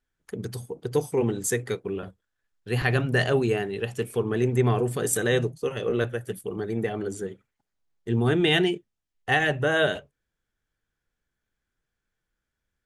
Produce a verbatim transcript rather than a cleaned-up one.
بتخ... بتخرم السكة كلها. ريحة جامدة قوي يعني، ريحة الفورمالين دي معروفة، اسأل أي دكتور هيقول لك ريحة الفورمالين دي عاملة ازاي. المهم يعني، قاعد بقى.